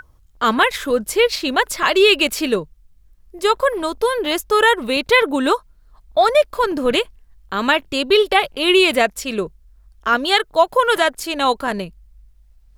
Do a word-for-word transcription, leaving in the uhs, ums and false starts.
আমার সহ্যের সীমা ছাড়িয়ে গেছিল যখন নতুন রেস্তোরাঁর ওয়েটারগুলো অনেকক্ষণ ধরে আমার টেবিলটা এড়িয়ে যাচ্ছিল। আমি আর কখনো যাচ্ছি না ওখানে।